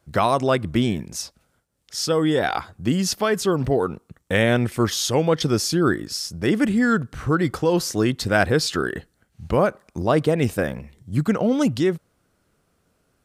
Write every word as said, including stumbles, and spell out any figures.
godlike beings. So yeah, these fights are important, and for so much of the series, they've adhered pretty closely to that history. But like anything, you can only give